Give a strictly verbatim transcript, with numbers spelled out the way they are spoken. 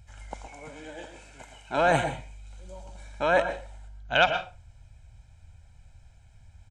Ouais. Ouais. Alors ?